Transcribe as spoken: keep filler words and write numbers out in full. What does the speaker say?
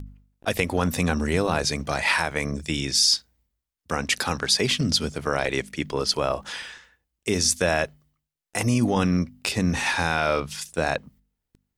I think one thing I'm realizing by having these brunch conversations with a variety of people as well is that anyone can have that